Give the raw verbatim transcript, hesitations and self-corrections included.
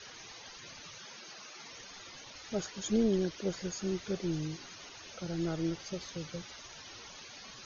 Осложнения после санторини коронарных сосудов.